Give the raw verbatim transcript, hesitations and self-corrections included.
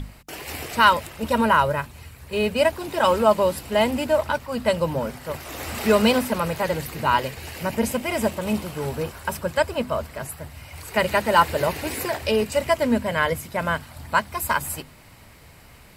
Ciao, mi chiamo Laura e vi racconterò un luogo splendido a cui tengo molto. Più o meno siamo a metà dello stivale, ma per sapere esattamente dove, ascoltate i miei podcast. Scaricate l'app L'Office e cercate il mio canale, si chiama Pacca Sassi.